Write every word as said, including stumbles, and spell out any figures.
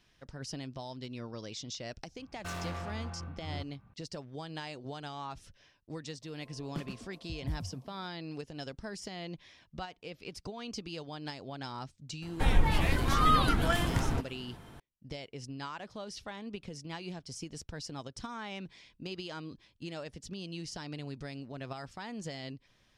a person involved in your relationship. I think that's different than just a one night, one off. We're just doing it because we want to be freaky and have some fun with another person. But if it's going to be a one night, one off, do you somebody that is not a close friend, because now you have to see this person all the time? Maybe I'm, you know, if it's me and you, Simon, and we bring one of our friends in,